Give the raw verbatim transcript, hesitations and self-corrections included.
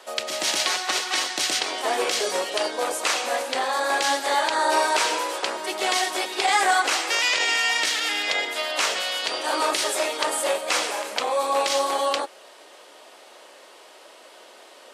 Sabiendo nos vemos mañana. Te quiero, te quiero. Vamos a hacer, hacer el amor.